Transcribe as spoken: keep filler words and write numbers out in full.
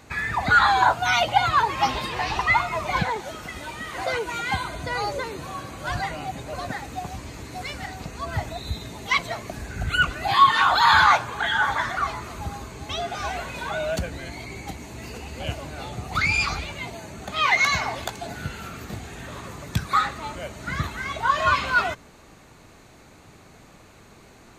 Oh my God! Sorry, sorry, sorry. Gotcha!